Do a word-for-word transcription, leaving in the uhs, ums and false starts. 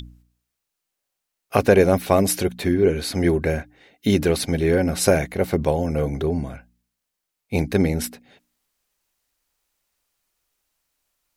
Att det redan fanns strukturer som gjorde idrottsmiljöerna säkra för barn och ungdomar. Inte minst